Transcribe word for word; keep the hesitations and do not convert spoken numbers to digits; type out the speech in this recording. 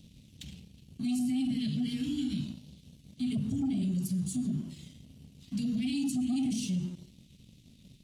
We say that Leona Ilipune was her tool, the way to leadership.